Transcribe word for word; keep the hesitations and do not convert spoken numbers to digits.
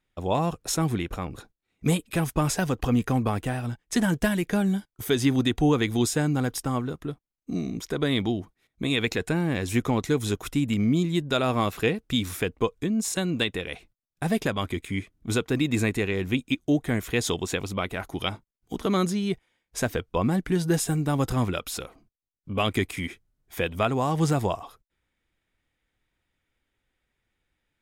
avoir sans vous les prendre. Mais quand vous pensez à votre premier compte bancaire, tu sais, dans le temps à l'école, là, vous faisiez vos dépôts avec vos scènes dans la petite enveloppe. Là. Hum, c'était bien beau. Mais avec le temps, ce vieux compte-là vous a coûté des milliers de dollars en frais, puis vous ne faites pas une scène d'intérêt. Avec la Banque Q, vous obtenez des intérêts élevés et aucun frais sur vos services bancaires courants. Autrement dit, ça fait pas mal plus de scènes dans votre enveloppe, ça. Banque Q, faites valoir vos avoirs.